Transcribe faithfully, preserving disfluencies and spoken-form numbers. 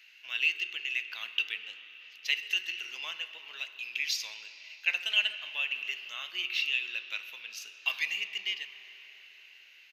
മലയത്തെ പെണ്ണിലെ കാട്ടുപെണ്ണ് ചരിത്രത്തിൽ റഹ്മാനൊപ്പമുള്ള English song, Kadathanadan അമ്പാടിയിലെ നാഗയക്ഷിയായുള്ള performance, അഭിനയത്തിന്റെ